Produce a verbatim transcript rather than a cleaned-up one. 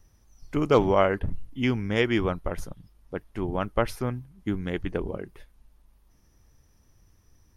To the world, you may be one person, but to one person, you may be the world.